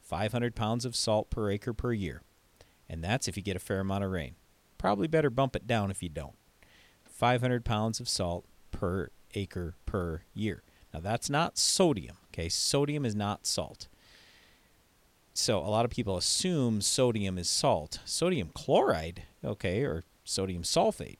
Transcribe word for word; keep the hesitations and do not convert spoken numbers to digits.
five hundred pounds of salt per acre per year. And that's if you get a fair amount of rain. Probably better bump it down if you don't. five hundred pounds of salt per acre per year. Now, that's not sodium, okay? Sodium is not salt. So a lot of people assume sodium is salt. Sodium chloride, okay, or sodium sulfate,